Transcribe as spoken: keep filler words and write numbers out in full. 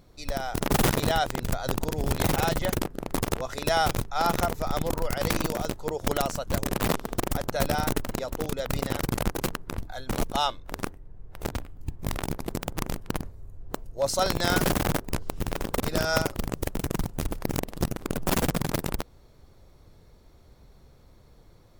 إلى خلاف فأذكره لحاجة، وخلاف آخر فأمر عليه وأذكر خلاصته حتى لا يطول بنا المقام. وصلنا إلى